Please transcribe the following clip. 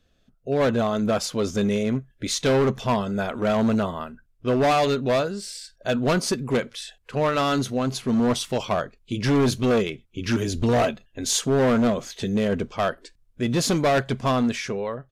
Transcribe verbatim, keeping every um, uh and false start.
Auradon thus was the name bestowed upon that realm anon. Though wild it was, at once it gripped Torinon's once remorseful heart. He drew his blade, he drew his blood, and swore an oath to ne'er depart. They disembarked upon the shore,